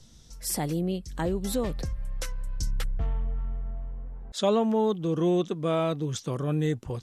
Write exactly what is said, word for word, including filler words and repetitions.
سلیمی ایوبزاد. سلام و درود به دوستداران پادکست